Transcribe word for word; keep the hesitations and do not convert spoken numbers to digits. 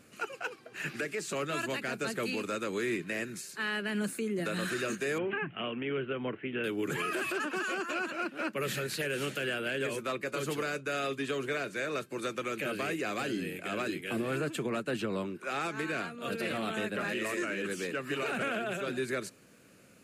De què són els bocates que heu portat avui, nens? Ah, de nocilla. De nocilla el teu? El meu és de morcilla de Burgos. Però sencera, no tallada, eh? És del que t'ha sobrat del dijous gras, eh? L'has posat en un entrepà i avall, avall. El meu és de xocolata Jolong. Ah, mira. Ah, molt bé. La pedra. Pilota, ets. Ja pilota.